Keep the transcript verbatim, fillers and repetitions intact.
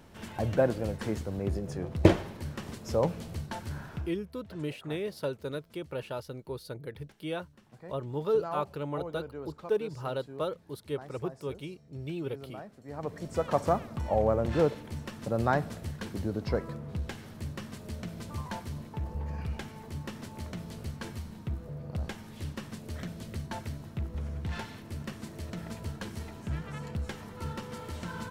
I bet it's going to taste amazing too. So, Iltutmish ने सल्तनत के प्रशासन को संगठित किया और मुगल आक्रमण तक उत्तरी भारत पर उसके प्रभुत्व की नींव रखी। If you have a pizza cutter, all well and good. With a knife, you do the trick.